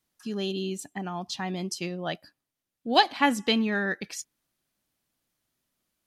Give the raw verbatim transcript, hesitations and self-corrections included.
you ladies, and I'll chime in too, like, what has been your experience?